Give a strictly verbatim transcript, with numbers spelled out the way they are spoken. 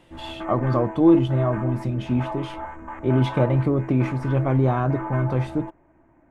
alguns autores, né, alguns cientistas, eles querem que o texto seja avaliado quanto à estrutura